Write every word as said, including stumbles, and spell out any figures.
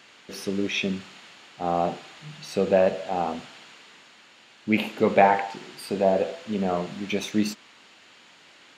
solution uh, so that um, we could go back to, so that, you know, you just re